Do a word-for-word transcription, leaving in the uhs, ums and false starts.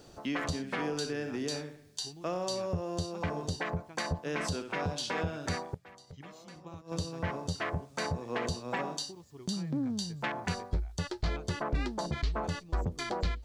You can feel it in the air. Oh, it's a passion. Oh,